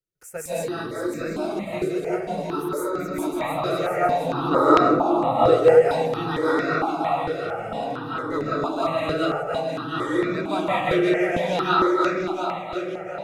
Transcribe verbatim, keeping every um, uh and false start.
ಸರಿ